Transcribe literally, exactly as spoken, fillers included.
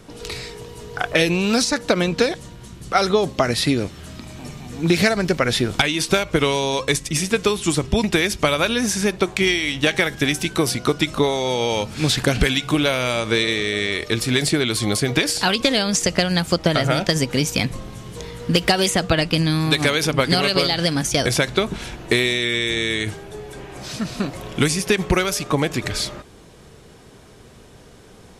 Eh, no exactamente, algo parecido. Ligeramente parecido. Ahí está, pero hiciste todos tus apuntes para darles ese toque ya característico, psicótico, musical. Película de El silencio de los inocentes. Ahorita le vamos a sacar una foto a las Ajá. notas de Cristian. De cabeza para que no, de cabeza para que no, no revelar puedan... demasiado. Exacto. Eh... Lo hiciste en pruebas psicométricas.